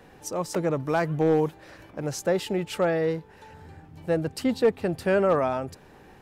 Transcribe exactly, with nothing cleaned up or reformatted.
It's also got a blackboard and a stationery tray. Then the teacher can turn around